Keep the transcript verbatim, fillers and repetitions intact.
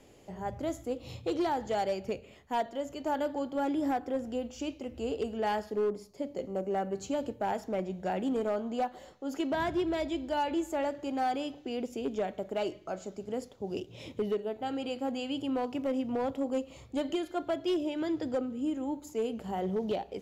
हाथरस से इगलास जा रहे थे। हाथरस के थाना कोतवाली हाथरस गेट क्षेत्र के इगलास रोड स्थित नगला बिछिया के पास मैजिक गाड़ी ने रौंद दिया। उसके बाद ये मैजिक गाड़ी सड़क किनारे एक पेड़ से जा टकराई और क्षतिग्रस्त हो गई। इस दुर्घटना में रेखा देवी की मौके पर ही मौत हो गई, जबकि उसका पति हेमंत गंभीर रूप से घायल हो गया।